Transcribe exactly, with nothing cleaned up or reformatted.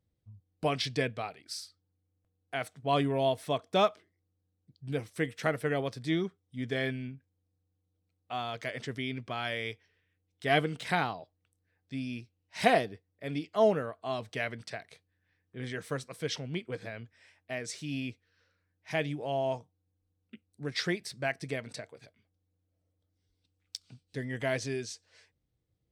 bunch of dead bodies. After while you were all fucked up, fig- trying to figure out what to do, you then uh, got intervened by Gavin Cal, the head and the owner of Gavin Tech. It was your first official meet with him, as he had you all retreat back to Gavin Tech with him. During your guys'